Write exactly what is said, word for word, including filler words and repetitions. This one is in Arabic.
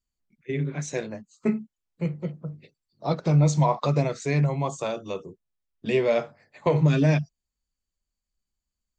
ايوه اسهل. اكتر ناس معقده نفسيا هم الصيادله دول. ليه بقى؟ هم لا